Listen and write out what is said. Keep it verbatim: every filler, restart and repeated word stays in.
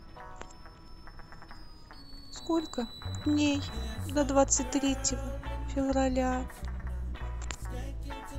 Сколько дней до двадцать третьего февраля?